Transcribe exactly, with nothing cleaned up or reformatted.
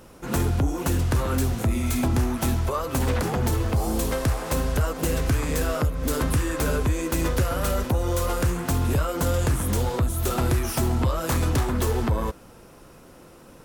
Не будет по любви, будет по-другому. Так неприятно тебя видеть такой. Я наизлой стоишь у моего дома.